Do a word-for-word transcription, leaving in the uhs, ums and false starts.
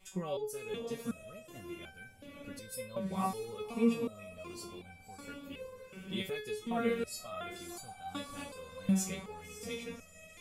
scrolls at a different rate than the other, producing a wobble occasionally noticeable in portrait view. The effect is harder to spot if you tilt the iPad to a landscape orientation.